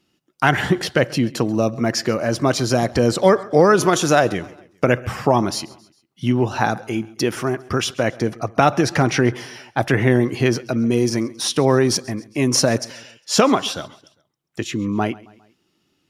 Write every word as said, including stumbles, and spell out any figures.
I don't expect you to love Mexico as much as Zach does, or or as much as I do. But I promise you, you will have a different perspective about this country after hearing his amazing stories and insights. So much so that you might